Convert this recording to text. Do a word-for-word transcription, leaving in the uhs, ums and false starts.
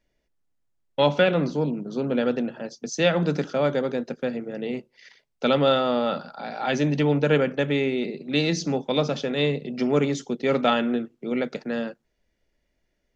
هو فعلا ظلم ظلم لعماد النحاس، بس هي عقدة الخواجة بقى، انت فاهم يعني ايه؟ طالما عايزين نجيبوا مدرب اجنبي ليه اسمه خلاص، عشان ايه الجمهور يسكت يرضى عننا، يقول لك احنا